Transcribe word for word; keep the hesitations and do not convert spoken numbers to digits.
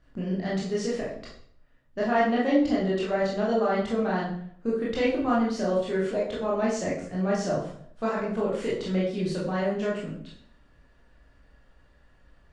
and to this effect: that I had never intended to write another line to a man who could take upon himself to reflect upon my sex and myself for having thought fit to make use of my own judgment.